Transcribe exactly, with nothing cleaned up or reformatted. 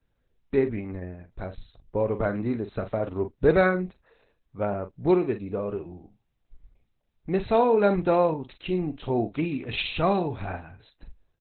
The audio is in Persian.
ببینه. پس بار و بندیل سفر رو ببند و برو به دیدار او. مثالم داد که این توقیع شاه است،